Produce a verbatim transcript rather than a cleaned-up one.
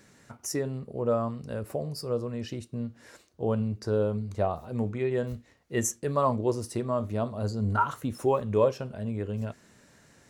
Aktien oder äh, Fonds oder so eine Geschichten. Und äh, ja, Immobilien ist immer noch ein großes Thema. Wir haben also nach wie vor in Deutschland eine geringe